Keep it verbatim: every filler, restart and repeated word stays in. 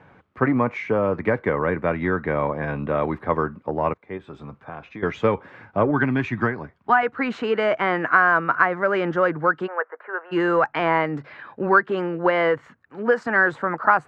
pretty much uh, the get-go, right, about a year ago, and uh, we've covered a lot of cases in the past year. So uh, we're going to miss you greatly. Well, I appreciate it, and um, I've really enjoyed working with the two of you and working with listeners from across